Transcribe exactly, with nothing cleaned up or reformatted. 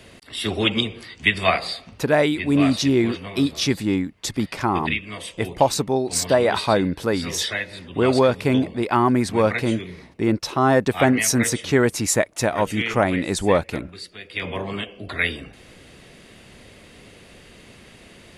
Today, we need you, each of you, to be calm. If possible, stay at home, please. We're working, the army's working, the entire defense and security sector of Ukraine is working.